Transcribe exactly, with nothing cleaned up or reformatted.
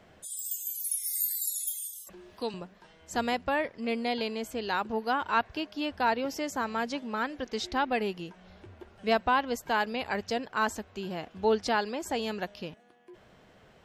कुंभ, समय पर निर्णय लेने से लाभ होगा। आपके किए कार्यों से सामाजिक मान प्रतिष्ठा बढ़ेगी। व्यापार विस्तार में अड़चन आ सकती है। बोलचाल में संयम रखें।